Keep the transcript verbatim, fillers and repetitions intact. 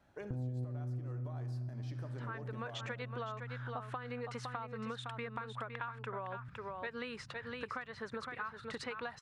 Embassy start asking her advice, and she comes in time the much-dreaded blow of finding that his father must be a bankrupt after all. At least, the creditors must be asked to take less